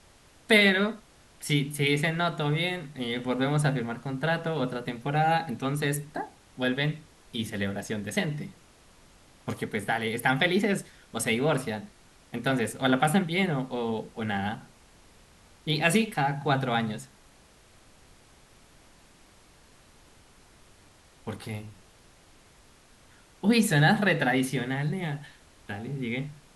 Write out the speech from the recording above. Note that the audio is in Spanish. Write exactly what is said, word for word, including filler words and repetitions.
Pero si, si dicen no, todo bien, eh, volvemos a firmar contrato, otra temporada, entonces ta, vuelven y celebración decente. Porque pues dale, están felices o se divorcian. Entonces, o la pasan bien o, o, o nada. Y así cada cuatro años. Porque, uy, suena retradicional, nea. Dale, sigue.